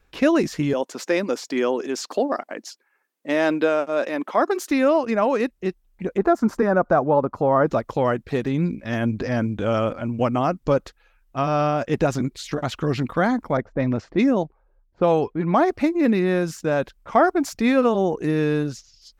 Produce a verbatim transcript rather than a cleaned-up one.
Achilles heel to stainless steel is chlorides. And uh, and carbon steel, you know, it it it doesn't stand up that well to chlorides, like chloride pitting and and uh, and whatnot, but uh, it doesn't stress corrosion crack like stainless steel. So in my opinion is that carbon steel is